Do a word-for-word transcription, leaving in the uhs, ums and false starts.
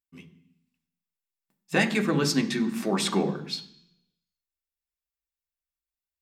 me. Thank you for listening to Four Scores.